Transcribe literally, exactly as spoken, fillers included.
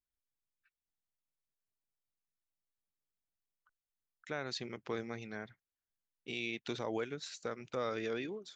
Claro, sí me puedo imaginar. ¿Y tus abuelos están todavía vivos?